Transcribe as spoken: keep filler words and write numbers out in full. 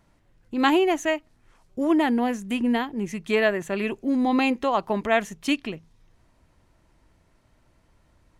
Imagínese, una no es digna ni siquiera de salir un momento a comprarse chicle.